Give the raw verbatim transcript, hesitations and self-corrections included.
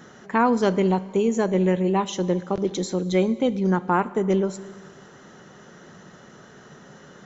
a causa dell'attesa del rilascio del codice sorgente di una parte dello